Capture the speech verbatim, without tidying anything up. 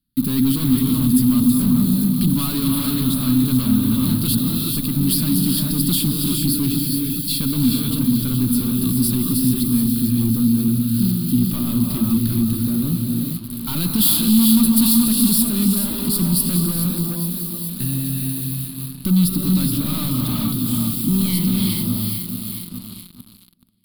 I to jego żony w pozycji martwe. Pigmalion, ale już tam nie wiadomo. No, też, tak jak mówisz, science fiction, to też się opisuje świadomie taką tradycję od Odysei Kosmicznej, Blade Filipa K. Dicka i tak dalej. Ale też można coś takiego swojego osobistego. E, to nie jest tylko tak, że a, nie, nie.